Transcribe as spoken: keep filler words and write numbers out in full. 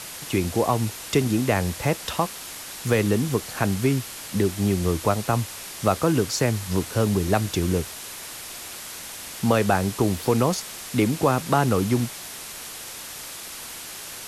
Chuyện của ông trên diễn đàn TED Talk về lĩnh vực hành vi được nhiều người quan tâm và có lượt xem vượt hơn mười lăm triệu lượt. Mời bạn cùng Phonos điểm qua ba nội dung